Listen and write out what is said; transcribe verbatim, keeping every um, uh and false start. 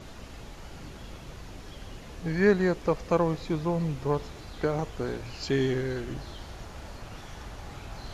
Виолетта, второй сезон, двадцать пятая серия.